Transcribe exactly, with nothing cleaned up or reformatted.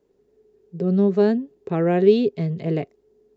Donovan Paralee and Alek